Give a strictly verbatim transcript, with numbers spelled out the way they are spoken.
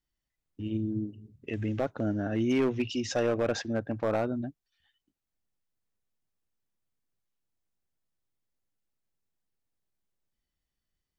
E é bem bacana. Aí eu vi que saiu agora a segunda temporada, né?